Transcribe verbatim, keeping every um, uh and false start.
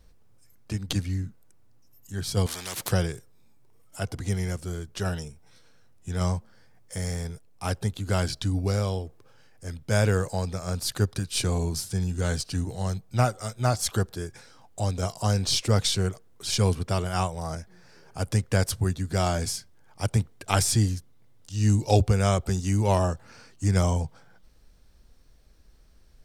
didn't give you yourself enough credit at the beginning of the journey, you know? And I think you guys do well and better on the unscripted shows than you guys do on, not uh, not scripted, on the unstructured shows without an outline. I think that's where you guys, I think I see you open up and you are, you know,